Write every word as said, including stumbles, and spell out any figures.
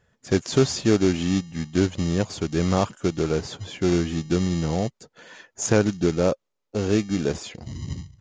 Cette sociologie du devenir se démarque de la sociologie dominante, celle de la régulation.